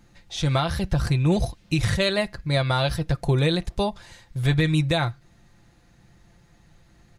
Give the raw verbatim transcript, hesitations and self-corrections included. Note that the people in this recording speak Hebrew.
שמערכת החינוך היא חלק מהמערכת הכוללת פה, ובמידה